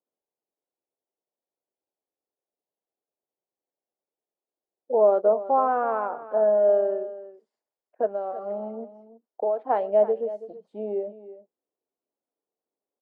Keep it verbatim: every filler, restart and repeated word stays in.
我的话，呃，可能国产应该就是喜剧，